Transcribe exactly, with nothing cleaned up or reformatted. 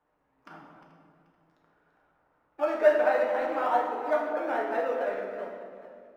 我哋近排睇馬，日本係睇到第五度。